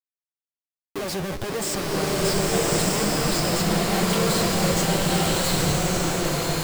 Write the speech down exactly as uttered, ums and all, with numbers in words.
Les obertures s'obren.